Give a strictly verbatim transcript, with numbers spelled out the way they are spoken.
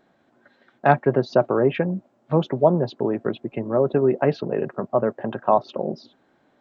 After this separation, most oneness believers became relatively isolated from other Pentecostals.